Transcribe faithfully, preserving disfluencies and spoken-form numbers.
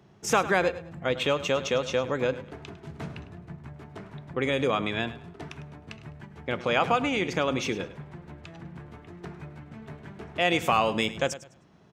Stop, grab it. All right, chill, chill, chill, chill. We're good. What are you gonna do on me, man? You gonna play up on me, or you're just gonna let me shoot it? And he followed me. That's